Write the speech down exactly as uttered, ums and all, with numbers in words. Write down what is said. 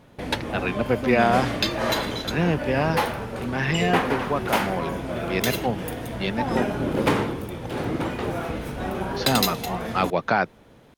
La reina pepiada, la reina pepiada, imagínate un guacamole, viene con, viene con, ¿cómo se llama? Con aguacate.